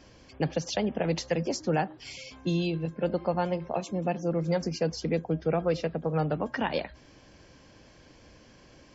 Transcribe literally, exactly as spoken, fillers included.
na przestrzeni prawie czterdziestu lat i wyprodukowanych w ośmiu bardzo różniących się od siebie kulturowo i światopoglądowo krajach.